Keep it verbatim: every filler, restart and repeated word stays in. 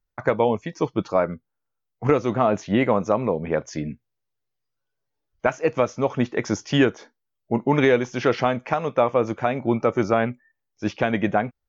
Ackerbau und Viehzucht betreiben oder sogar als Jäger und Sammler umherziehen. Dass etwas noch nicht existiert und unrealistisch erscheint, kann und darf also kein Grund dafür sein, sich keine Gedanken